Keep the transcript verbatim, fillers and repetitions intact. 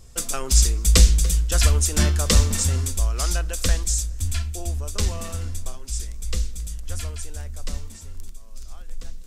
Bouncing, just bouncing like a bouncing ball under the fence, over the wall, bouncing, just bouncing like a bouncing.